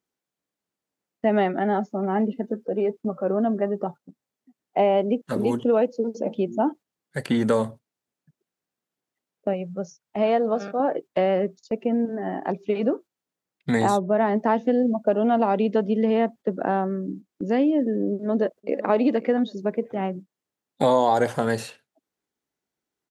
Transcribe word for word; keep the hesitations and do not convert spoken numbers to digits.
تمام، انا اصلا عندي حته طريقه مكرونه بجد تحفه. آه ليك طب ليك في قول. الوايت صوص اكيد، صح؟ اكيد اه. طيب بص، هي الوصفه آه تشيكن آه الفريدو. ماشي. عباره عن، انت عارف المكرونه العريضه دي اللي هي بتبقى م، زي النود... عريضه كده، مش سباكيتي عادي. اه عارفها ماشي.